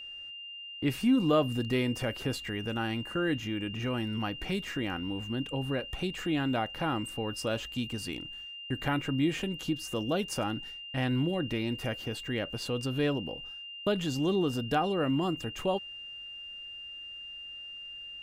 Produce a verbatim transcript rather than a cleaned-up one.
If you love the Day in Tech History, then I encourage you to join my Patreon movement over at patreon.com forward slash Geekazine. Your contribution keeps the lights on and more Day in Tech History episodes available. Pledge as little as a dollar a month or twelve